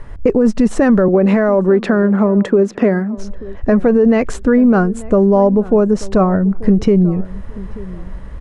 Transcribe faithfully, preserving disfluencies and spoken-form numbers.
It was December when Harold returned home to his parents, and for the next three months the lull before the storm continued.